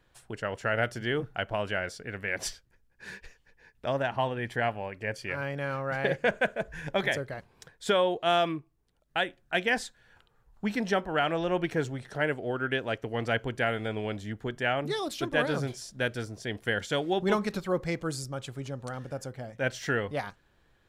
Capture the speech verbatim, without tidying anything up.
which I will try not to do, I apologize in advance. All that holiday travel, it gets you. I know, right? Okay. It's okay. So um, I I guess we can jump around a little because we kind of ordered it like the ones I put down and then the ones you put down. Yeah, let's jump but that around. Doesn't, that doesn't seem fair. So we'll, We don't get to throw papers as much if we jump around, but that's okay. That's true. Yeah.